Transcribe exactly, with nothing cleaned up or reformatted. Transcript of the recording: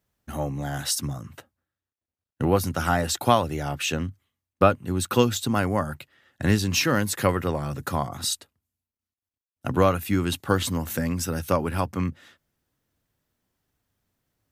home last month. It wasn't the highest quality option, but it was close to my work, and his insurance covered a lot of the cost. I brought a few of his personal things that I thought would help him